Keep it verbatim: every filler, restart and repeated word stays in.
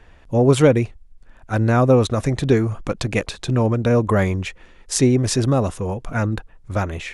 All was ready, and now there was nothing to do but to get to Normandale Grange, see Missus Mellowthorpe, and vanish.